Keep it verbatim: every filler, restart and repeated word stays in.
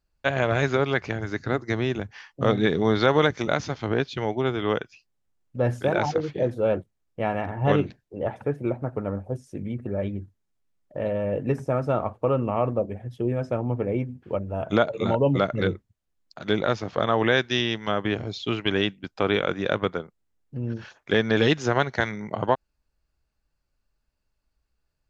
آه، انا عايز اقول لك يعني ذكريات جميله. مم. وزي ما بقول لك للاسف ما بقتش موجوده دلوقتي. بس انا عايز للاسف اسال يعني. سؤال، يعني قول هل لي. الاحساس اللي احنا كنا بنحس بيه في العيد آه لسه مثلا اطفال النهارده بيحسوا بيه مثلا هم في العيد، ولا لا ولا لا الموضوع لا مختلف؟ لل- للاسف انا اولادي ما بيحسوش بالعيد بالطريقه دي ابدا. مم. لان العيد زمان كان عباره